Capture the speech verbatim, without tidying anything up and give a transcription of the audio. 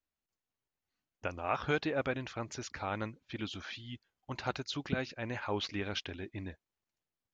Danach hörte er bei den Franziskanern Philosophie und hatte zugleich eine Hauslehrerstelle inne.